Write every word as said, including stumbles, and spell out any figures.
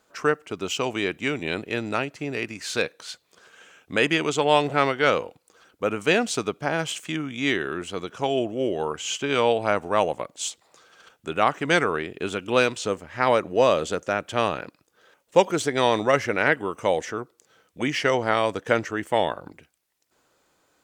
trip to the Soviet Union in nineteen eighty-six. Maybe it was a long time ago, but events of the past few years of the Cold War still have relevance. The documentary is a glimpse of how it was at that time. Focusing on Russian agriculture, we show how the country farmed.